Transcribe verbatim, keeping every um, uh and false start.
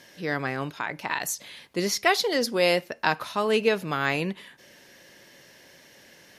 here on my own podcast. The discussion is with a colleague of mine